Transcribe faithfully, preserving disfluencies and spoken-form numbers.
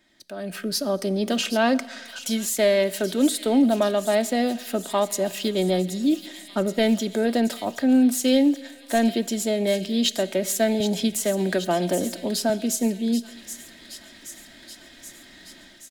beeinflusst auch den Niederschlag. Diese Verdunstung normalerweise verbraucht sehr viel Energie, aber wenn die Böden trocken sind, dann wird diese Energie stattdessen in Hitze umgewandelt. Also ein bisschen wie